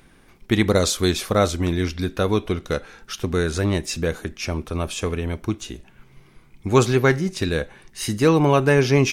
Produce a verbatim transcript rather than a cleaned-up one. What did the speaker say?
перебрасываясь фразами лишь для того только, чтобы занять себя хоть чем-то на все время пути. Возле водителя сидела молодая женщина